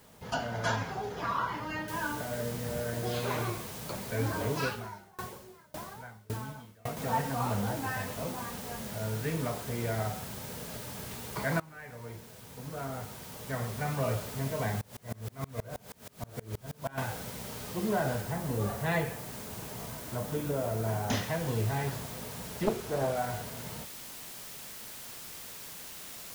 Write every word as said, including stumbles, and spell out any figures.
tự hiểu được mà làm được những gì đó cho cái năm mình thì càng tốt. À, riêng Lộc thì à, cả năm nay rồi cũng à, gần một năm rồi nha các bạn, gần một năm rồi đó. À, từ tháng ba đúng ra là tháng mười hai, Lộc đi là, là tháng mười hai trước uh,